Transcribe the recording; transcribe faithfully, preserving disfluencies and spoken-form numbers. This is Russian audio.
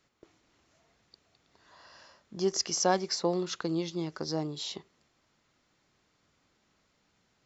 детский садик солнышко нижнее казанище